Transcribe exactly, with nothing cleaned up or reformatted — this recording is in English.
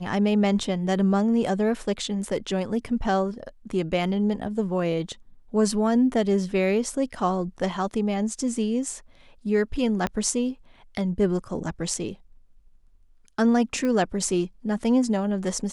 I may mention that among the other afflictions that jointly compelled the abandonment of the voyage was one that is variously called the healthy man's disease, European leprosy, and biblical leprosy. Unlike true leprosy, nothing is known of this